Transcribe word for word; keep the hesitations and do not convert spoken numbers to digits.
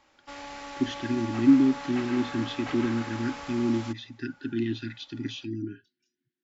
Posteriorment va obtenir la llicenciatura de Gravat a la Universitat de Belles Arts de Barcelona.